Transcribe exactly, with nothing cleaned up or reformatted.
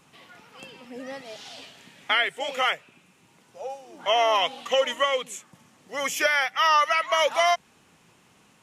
All right, Bukai. Oh, Cody Rhodes. Will Share. Oh, Rambo, go.